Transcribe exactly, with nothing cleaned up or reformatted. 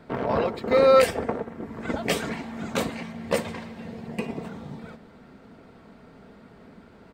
Oh, looks good.